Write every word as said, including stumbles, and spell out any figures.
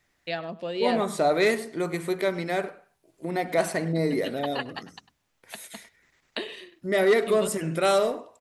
digamos, Vos no podías. sabés lo que fue caminar una casa y media, nada más. Me había Imposible. concentrado.